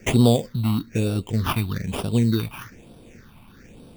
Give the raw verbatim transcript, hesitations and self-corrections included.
di eh, conseguenza. Quindi